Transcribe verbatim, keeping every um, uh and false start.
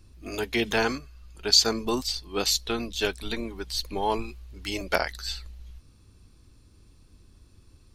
Nagedam resembles Western juggling with small beanbags.